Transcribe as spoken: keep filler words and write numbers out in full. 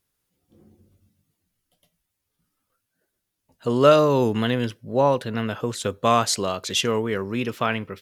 Hello, my name is Walt, and I'm the host of Boss Locks, a show where we are redefining